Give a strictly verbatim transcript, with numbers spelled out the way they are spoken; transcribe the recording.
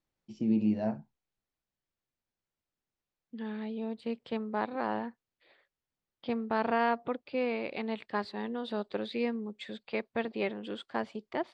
visibilidad. Ay, oye, qué embarrada. Qué embarrada porque en el caso de nosotros y de muchos que perdieron sus casitas,